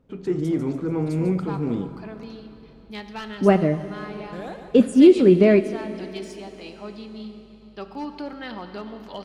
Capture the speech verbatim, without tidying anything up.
Muito terrível, um clima muito ruim. Weather. It's usually very